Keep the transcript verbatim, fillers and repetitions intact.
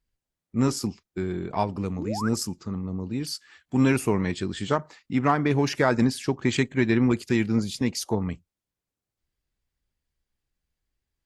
nasıl e, algılamalıyız, nasıl tanımlamalıyız? Bunları sormaya çalışacağım. İbrahim Bey hoş geldiniz. Çok teşekkür ederim. Vakit ayırdığınız için eksik olmayın.